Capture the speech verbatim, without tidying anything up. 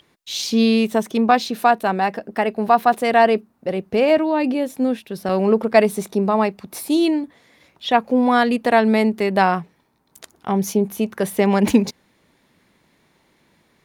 Și s-a schimbat și fața mea, care cumva fața era reperul, I guess, nu știu, sau un lucru care se schimba mai puțin și acum, literalmente, da, am simțit că semăn din